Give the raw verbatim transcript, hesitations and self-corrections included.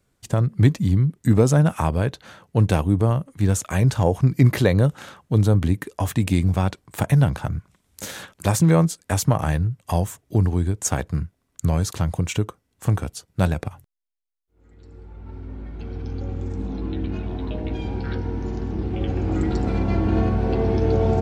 dann mit ihm über seine Arbeit und darüber, wie das Eintauchen in Klänge unseren Blick auf die Gegenwart verändern kann. Lassen wir uns erstmal ein auf Unruhige Zeiten. Neues Klangkunststück von Götz Naleppa.